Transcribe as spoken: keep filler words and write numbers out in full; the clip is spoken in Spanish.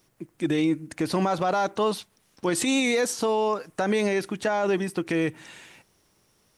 de- que son más baratos. Pues sí, eso también he escuchado, he visto que